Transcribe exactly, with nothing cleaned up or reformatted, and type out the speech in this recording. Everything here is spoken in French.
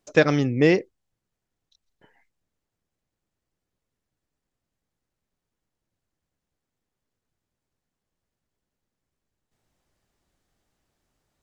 se termine. Mais